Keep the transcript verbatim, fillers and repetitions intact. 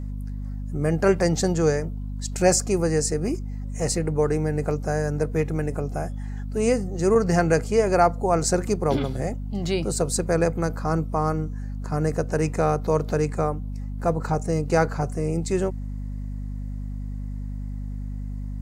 Mental tension जो है, stress की वजह से भी एसिड बॉडी में निकलता है, अंदर पेट में निकलता है। तो ये जरूर ध्यान रखिए, अगर आपको अल्सर की प्रॉब्लम है जी। तो सबसे पहले अपना खान पान, खाने का तरीका, तौर तरीका, कब खाते हैं, क्या खाते हैं, इन चीज़ों